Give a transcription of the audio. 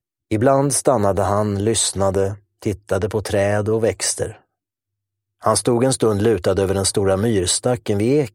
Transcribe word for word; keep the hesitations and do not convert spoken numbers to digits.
Ibland stannade han, lyssnade, tittade på träd och växter. Han stod en stund lutad över den stora myrstacken vid eken